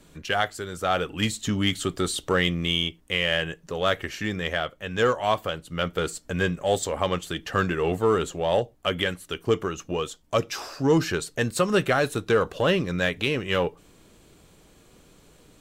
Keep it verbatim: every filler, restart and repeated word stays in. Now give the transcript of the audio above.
Jackson is out at least two weeks with this sprained knee, and the lack of shooting they have, and their offense, Memphis, and then also how much they turned it over as well against the Clippers was atrocious. And some of the guys that they're playing in that game, you know,